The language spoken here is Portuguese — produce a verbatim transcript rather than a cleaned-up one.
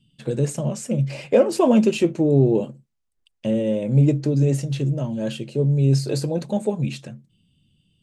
As coisas são assim. Eu não sou muito, tipo, é, militudo nesse sentido, não. Eu acho que eu me, eu sou muito conformista.